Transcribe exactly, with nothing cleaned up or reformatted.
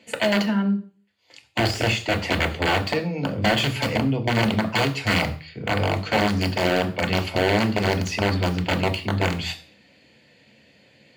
Eltern. Aus Sicht der Therapeutin, welche Veränderungen im Alltag äh, können Sie da bei den Familien bzw. bei den Kindern